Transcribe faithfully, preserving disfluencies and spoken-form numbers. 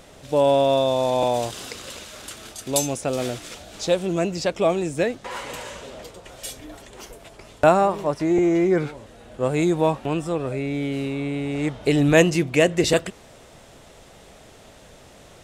با اللهم صل على النبي. شايف المندي شكله عامل ازاي؟ ده خطير، رهيبه، منظر رهيب. المندي بجد شكله